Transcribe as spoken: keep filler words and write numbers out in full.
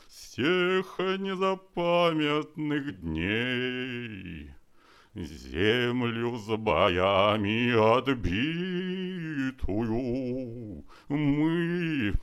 всех незапамятных дней. Землю с боями отбитую мы